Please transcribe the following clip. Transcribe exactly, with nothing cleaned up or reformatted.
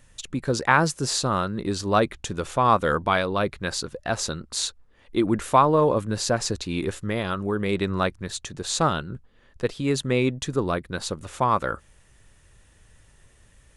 because as the Son is like to the Father by a likeness of essence, it would follow of necessity, if man were made in likeness to the Son, that he is made to the likeness of the Father.